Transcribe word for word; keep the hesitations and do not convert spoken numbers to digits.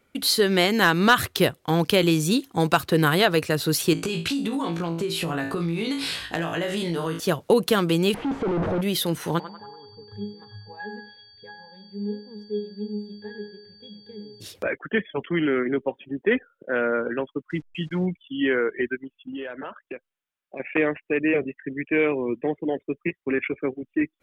Une semaine à Marcq, en Calaisie, en partenariat avec la société Pidou, implantée sur la commune. Alors, la ville ne retire aucun bénéfice et les produits sont fournis. Bah, écoutez, c'est surtout une, une opportunité. Euh, l'entreprise Pidou, qui euh, est domiciliée à Marcq, a fait installer un distributeur dans son entreprise pour les chauffeurs routiers